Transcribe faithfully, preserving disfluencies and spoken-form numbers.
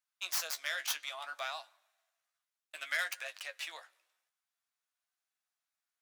says marriage should be honored by all, and the marriage bed kept pure.